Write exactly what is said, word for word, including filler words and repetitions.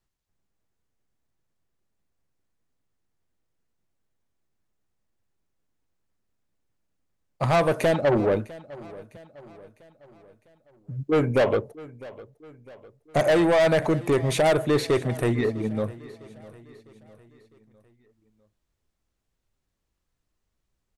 هذا كان أول. بالضبط. أيوة، أنا كنت هيك، مش عارف ليش هيك متهيأ لي إنه.